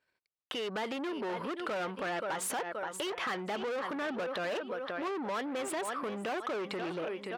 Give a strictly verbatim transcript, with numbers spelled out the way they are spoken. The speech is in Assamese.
কেইবাদিনো বহুত গৰম পৰাৰ পাছত এই ঠাণ্ডা বৰষুণৰ বতৰে মোৰ মন মেজাজ সুন্দৰ কৰি তুলিলে।